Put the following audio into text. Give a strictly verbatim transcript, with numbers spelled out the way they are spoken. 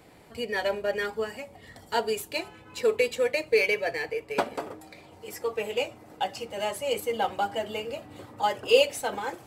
ही नरम बना हुआ है। अब इसके छोटे छोटे पेड़े बना देते हैं। इसको पहले अच्छी तरह से ऐसे लंबा कर लेंगे और एक समान